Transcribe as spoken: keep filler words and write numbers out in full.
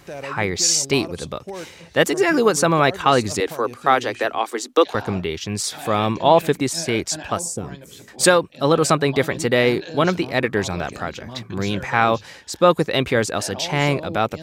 entire state with a book. That's exactly what some of my colleagues did for a project that offers book recommendations from all fifty states plus some. So, a little something different today. One of the editors on that project, Maureen Powell, spoke with N P R's Elsa Chang about the